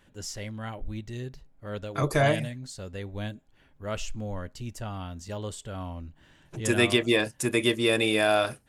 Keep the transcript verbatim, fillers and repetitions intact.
the same route we did, or that we're okay. planning. So they went Rushmore, Tetons, Yellowstone. Did know. they give you? Did they give you any uh,